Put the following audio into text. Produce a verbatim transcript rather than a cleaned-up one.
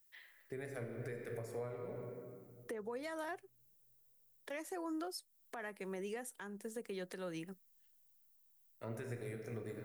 ¿Tienes algo, te, te pasó algo? Te voy a dar tres segundos para que me digas antes de que yo te lo diga. Antes de que yo te lo diga.